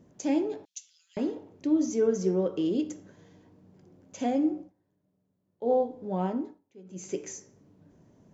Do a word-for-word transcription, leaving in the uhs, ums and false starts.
tenth July two thousand eight, ten oh one twenty-six.